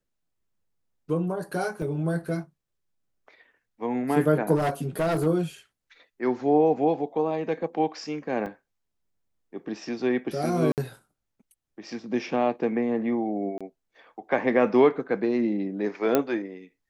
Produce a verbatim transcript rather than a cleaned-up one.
Vamos marcar, cara, vamos marcar. Vamos Você vai marcar. colar aqui em casa hoje? Eu vou, vou, vou colar aí daqui a pouco, sim, cara. Eu preciso aí, preciso, Tá, preciso deixar também ali o, o carregador que eu acabei levando e